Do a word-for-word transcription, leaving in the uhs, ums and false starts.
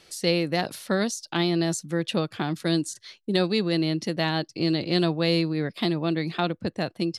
say that first I N S virtual conference, you know, we went into that in a in a way we were kind of wondering how to put that thing